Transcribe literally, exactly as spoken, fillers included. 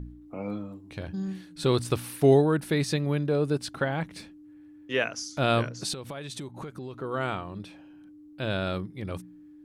Oh. Okay. Mm. So it's the forward-facing window that's cracked? Yes. Um, yes. So if I just do a quick look around, uh, you know,